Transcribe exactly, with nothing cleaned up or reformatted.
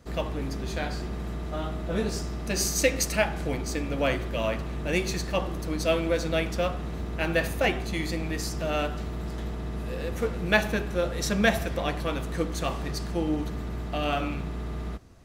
coupling to the chassis. Uh, I mean, there's, there's six tap points in the waveguide, and each is coupled to its own resonator, and they're faked using this uh, method that it's a method that I kind of cooked up. It's called um,